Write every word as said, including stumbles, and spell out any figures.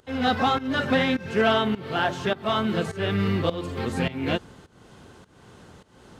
Upon the pink drum, clash upon the cymbals, we'll sing a